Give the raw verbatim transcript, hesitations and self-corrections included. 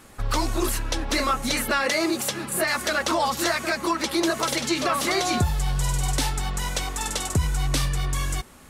Konkurs, temat jest na remix. Zajawka na koło, czy jakakolwiek inna pasja gdzieś nas siedzi.